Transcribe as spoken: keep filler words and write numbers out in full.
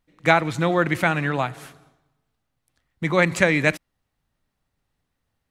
God was nowhere to be found in your life. Let me go ahead and tell you, that's